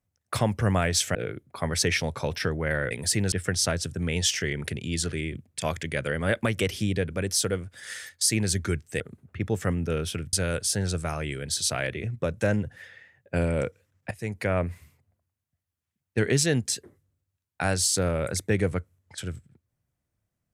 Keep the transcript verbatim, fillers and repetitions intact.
compromise from a conversational culture where seen as different sides of the mainstream can easily talk together. It might, might get heated, but it's sort of seen as a good thing. People from the sort of uh, seen as a value in society. But then uh, I think um, there isn't as uh, as big of a sort of